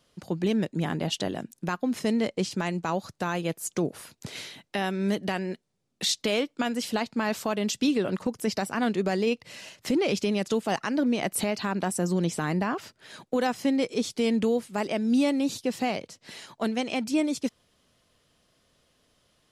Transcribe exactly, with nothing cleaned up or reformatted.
Problem mit mir an der Stelle? Warum finde ich meinen Bauch da jetzt doof? Ähm, dann stellt man sich vielleicht mal vor den Spiegel und guckt sich das an und überlegt, finde ich den jetzt doof, weil andere mir erzählt haben, dass er so nicht sein darf? Oder finde ich den doof, weil er mir nicht gefällt? Und wenn er dir nicht gefällt,